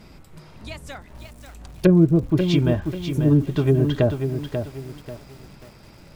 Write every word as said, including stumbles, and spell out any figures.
Czemu ich odpuścimy? Odpuścimy. To wieżyczka.